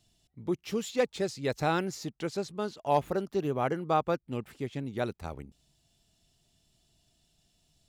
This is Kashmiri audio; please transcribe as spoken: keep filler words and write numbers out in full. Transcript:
بہٕ چھُس یا چھَس یژھان سِٹرسس منٛز آفرَن تہٕ ریوارڑَن باپتھ نوٹفکیشن یَلٔۍ تھاوُن.